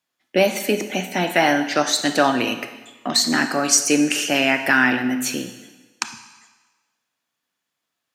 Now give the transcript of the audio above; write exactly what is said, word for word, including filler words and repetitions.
Beth fydd pethau fel dros Nadolig os nag oes dim lle ar gael yn y tŷ?